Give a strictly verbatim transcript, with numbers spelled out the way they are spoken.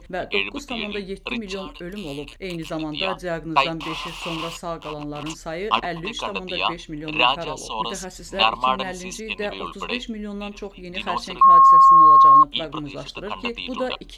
və doqquz tam yeddi milyon ölüm olub. Eyni zamanda diaqnozdan beş il sonra sağ qalanların sayı əlli üç tam beş milyon nəfər olub. Mütəxəssislər iki min əllinci ildə otuz beş milyondan çox yeni xərçəng hadisəsinin olacağını proqnozlaşdırır ki, bu da iki